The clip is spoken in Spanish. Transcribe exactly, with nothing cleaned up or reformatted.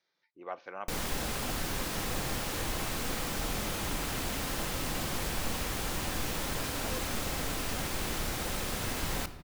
Y Barcelona...